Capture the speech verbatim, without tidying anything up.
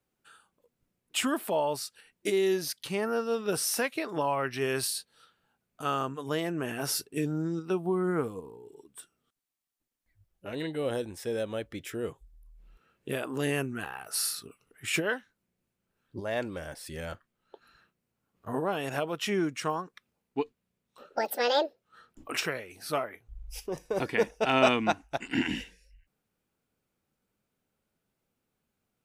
True or false? Is Canada the second largest um, landmass in the world? I'm going to go ahead and say that might be true. Yeah, landmass. You sure? Landmass, yeah. All right. How about you, Tronk? What? What's my name? Oh, Trey. Sorry. Okay. Um...